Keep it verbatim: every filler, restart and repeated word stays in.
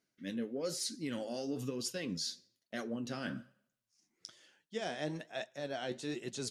And it was, you know, all of those things at one time. Yeah. And, and I, it just